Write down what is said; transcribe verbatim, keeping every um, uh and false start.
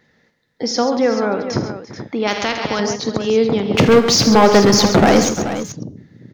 A soldier wrote, "The attack was to the Union troops more than a surprise."